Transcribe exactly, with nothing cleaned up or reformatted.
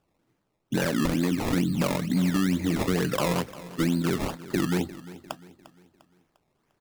That man was not eating his head off in the table.